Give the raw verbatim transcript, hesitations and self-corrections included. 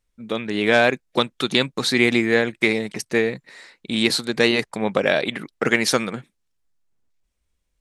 dónde llegar, cuánto tiempo sería el ideal que, que esté, y esos detalles como para ir organizándome.